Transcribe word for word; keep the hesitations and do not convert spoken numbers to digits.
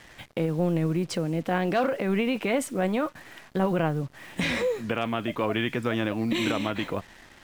egun euritxo honetan. Gaur euririk ez, baino lau gradu. Dramatikoa, euririk ez baina egun dramatikoa.